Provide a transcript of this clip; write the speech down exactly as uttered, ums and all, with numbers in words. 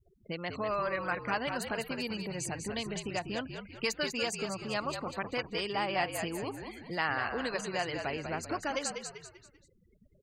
de mejor enmarcada, y nos parece bien interesante. Una investigación que estos días conocíamos por parte de la E H U, la Universidad del País Vasco. Cades